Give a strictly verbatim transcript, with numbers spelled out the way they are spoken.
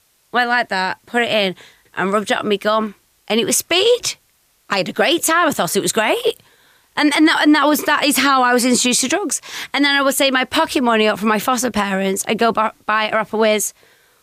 Went like that, put it in, and rubbed it on my gum. And it was speed. I had a great time. I thought it was great. And and that, and that was that is how I was introduced to drugs. And then I would save my pocket money up from my foster parents. I'd go buy, buy a wrapper Whiz,